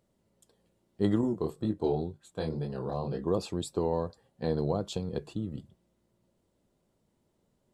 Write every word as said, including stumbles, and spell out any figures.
A group of people standing around a grocery store and watching a T V.